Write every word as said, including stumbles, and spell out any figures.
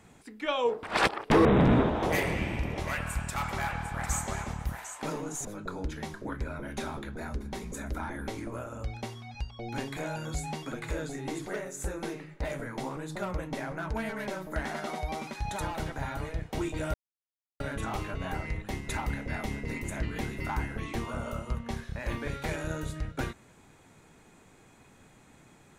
Let's go! Let's talk about wrestling. wrestling. Well, this is a cold drink. We're gonna talk about the things that fire you up. Because, because it is wrestling. Everyone is coming down, not wearing a frown. Talk about it. We gonna talk about it. Talk about the things that really fire you up. And because, but